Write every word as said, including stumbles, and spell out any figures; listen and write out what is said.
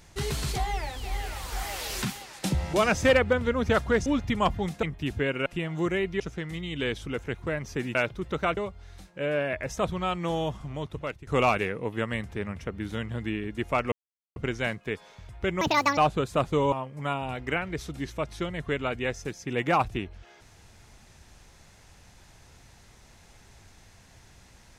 Buonasera e benvenuti a quest'ultima puntata per T M V Radio femminile sulle frequenze di eh, Tutto Calcio. Eh, è stato un anno molto particolare, ovviamente non c'è bisogno di, di farlo presente. Per noi è stata una grande soddisfazione quella di essersi legati